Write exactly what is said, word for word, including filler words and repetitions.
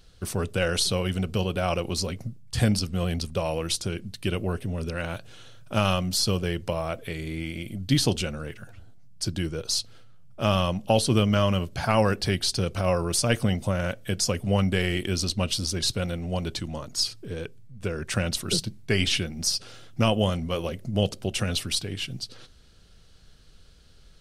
for it there. So even to build it out, it was like tens of millions of dollars to, to get it working where they're at. Um, so they bought a diesel generator to do this. Um, also, the amount of power it takes to power a recycling plant, it's like one day is as much as they spend in one to two months at their transfer stations. Not one, but like multiple transfer stations.